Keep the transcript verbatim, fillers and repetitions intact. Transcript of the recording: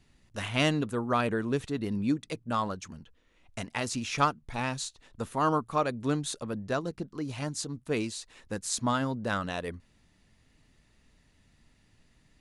The hand of the rider lifted in mute acknowledgment, and as he shot past, the farmer caught a glimpse of a delicately handsome face that smiled down at him.